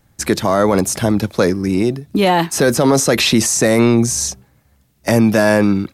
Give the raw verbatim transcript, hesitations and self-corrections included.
guitar when it's time to play lead. Yeah. So it's almost like she sings and then